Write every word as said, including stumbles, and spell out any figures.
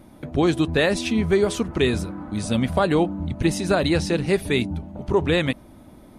Depois do teste veio a surpresa. O exame falhou e precisaria ser refeito. O problema é